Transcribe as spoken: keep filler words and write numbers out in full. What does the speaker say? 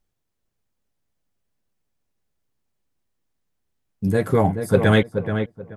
D'accord. Ça permet, ça permet, ça permet.